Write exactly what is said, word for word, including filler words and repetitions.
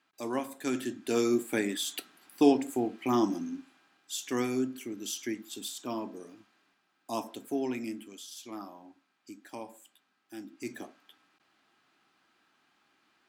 A rough-coated, dough-faced, thoughtful ploughman strode through the streets of Scarborough. After falling into a slough, he coughed and hiccuped.